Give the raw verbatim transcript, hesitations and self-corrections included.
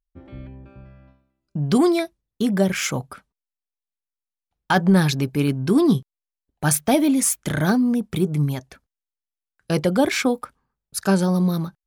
Дуня и горшок. Однажды перед Дуней поставили странный предмет. «Это горшок», — сказала мама.